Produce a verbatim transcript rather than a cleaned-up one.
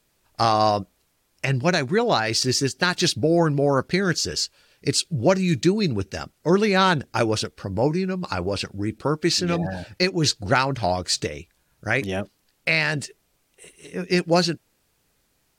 Uh, and what I realized is it's not just more and more appearances. It's what are you doing with them? Early on, I wasn't promoting them. I wasn't repurposing yeah. them. It was Groundhog's Day, right? Yep. And it, it wasn't